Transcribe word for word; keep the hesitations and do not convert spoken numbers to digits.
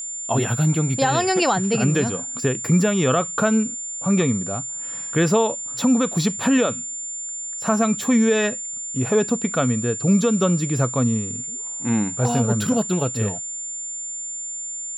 어, 야간 경기 야간 경기 안 되겠네요. 안 되죠. 그래서 굉장히 열악한 환경입니다. 그래서 천구백구십팔 년 사상 초유의 이 해외 토픽감인데 동전 던지기 사건이 음. 발생을 아, 합니다. 들어봤던 것 같아요. 네.